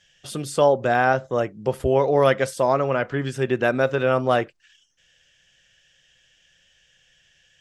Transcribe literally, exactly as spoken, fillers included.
some salt bath like before, or like a sauna when I previously did that method, and I'm like,